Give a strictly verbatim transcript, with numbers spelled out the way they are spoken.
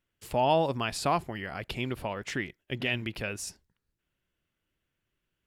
fall of my sophomore year, I came to Fall Retreat again because